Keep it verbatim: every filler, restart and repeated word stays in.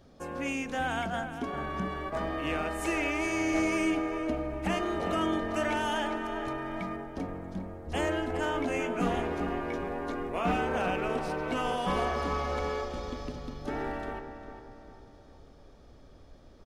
Vida y así encontrar el camino para los dos.